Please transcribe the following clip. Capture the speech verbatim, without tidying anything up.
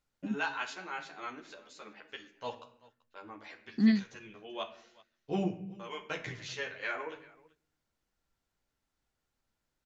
لا، عشان عشان انا نفسي، بس انا بحب الطاقه، فاهم؟ بحب امم. الفكره ان هو هو فاهم؟ بجري في الشارع، يعني اقول لك